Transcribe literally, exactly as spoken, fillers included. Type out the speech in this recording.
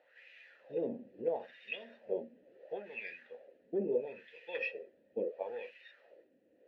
No, no, no, no. Un momento, un momento. Oye, por favor.